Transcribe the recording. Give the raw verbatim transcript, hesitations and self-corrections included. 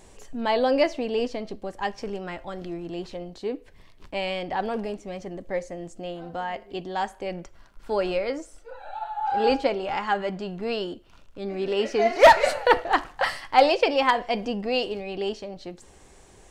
My longest relationship was actually my only relationship, and I'm not going to mention the person's name, but it lasted four years. Literally, I have a degree in relationships. I literally have a degree in relationships.